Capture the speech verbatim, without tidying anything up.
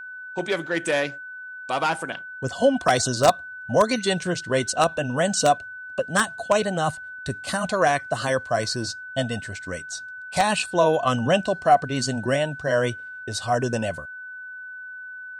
Hope you have a great day. Bye-bye for now. With home prices up, mortgage interest rates up, and rents up, but not quite enough to counteract the higher prices and interest rates. Cash flow on rental properties in Grand Prairie is harder than ever.